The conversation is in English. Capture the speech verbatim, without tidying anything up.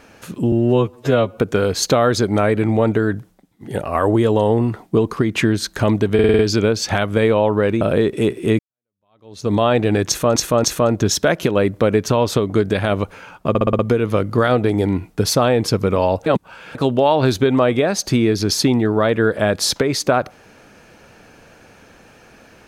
looked up at the stars at night and wondered, you know, are we alone? Will creatures come to visit us? Have they already? Uh, it, it boggles the mind, and it's fun, it's fun, it's fun to speculate, but it's also good to have a, a, a bit of a grounding in the science of it all. You know, Michael Wall has been my guest. He is a senior writer at space dot com.